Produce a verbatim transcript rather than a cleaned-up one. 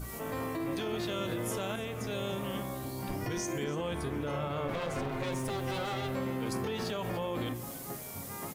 Durch alle Zeiten, du bist mir heute nah. Warst du gestern da, wirst mich auch morgen